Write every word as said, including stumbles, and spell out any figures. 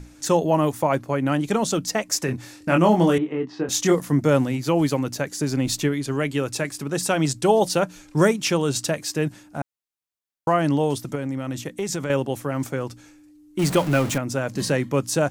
Talk one oh five point nine. You can also text in. Now, normally it's uh, Stuart from Burnley. He's always on the text, isn't he, Stuart? He's a regular texter. But this time his daughter, Rachel, has texted in. Uh, Brian Laws, the Burnley manager, is available for Anfield. He's got no chance, I have to say. But uh,